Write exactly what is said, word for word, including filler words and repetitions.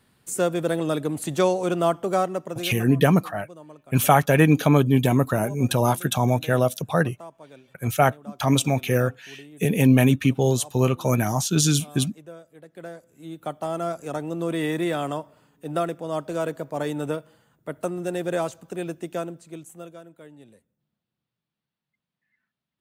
Here, New Democrat. In fact, I didn't come a New Democrat until after Tom Mulcair left the party. In fact, Thomas Mulcair, in, in many people's political analysis, is... is